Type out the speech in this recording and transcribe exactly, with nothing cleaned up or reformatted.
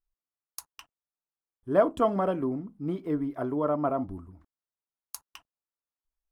Lew tong' maralum ni e wi aluora marambulu.